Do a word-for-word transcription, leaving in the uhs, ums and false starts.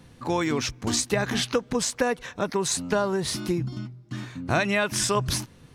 Кой уж пустяк, чтоб устать от усталости, а не от собственности.